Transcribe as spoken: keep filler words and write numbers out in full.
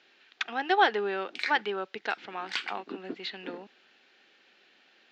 I wonder what they will what they will pick up from our our conversation though.